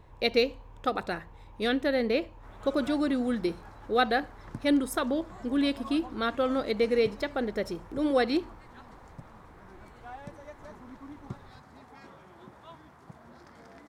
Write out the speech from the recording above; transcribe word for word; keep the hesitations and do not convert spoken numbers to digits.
ete toɓata yontere nde koko jogori wulde wada hendu sabo ngul yekiki ma tolno e degré ji capanɗe tati ɗum waɗi